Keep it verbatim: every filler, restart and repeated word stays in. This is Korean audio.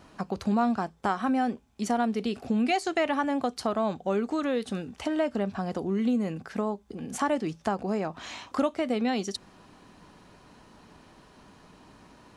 갖고 도망갔다 하면 이 사람들이 공개 수배를 하는 것처럼 얼굴을 좀 텔레그램 방에다 올리는 그런 사례도 있다고 해요. 그렇게 되면 이제